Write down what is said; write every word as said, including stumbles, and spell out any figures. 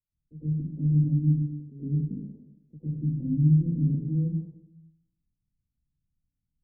dass das aber noch nicht bedeutet, dass die Familie in der Burg